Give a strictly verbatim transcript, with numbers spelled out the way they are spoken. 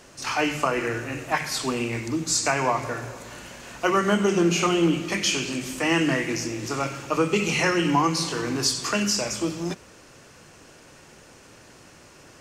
TIE Fighter and X-Wing and Luke Skywalker. I remember them showing me pictures in fan magazines of a, of a big hairy monster and this princess with